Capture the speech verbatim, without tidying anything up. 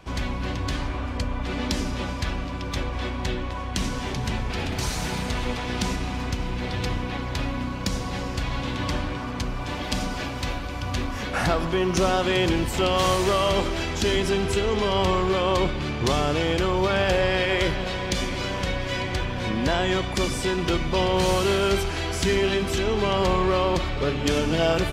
I've been driving in sorrow, chasing tomorrow, running away. Now you're crossing the borders, stealing tomorrow, but you're not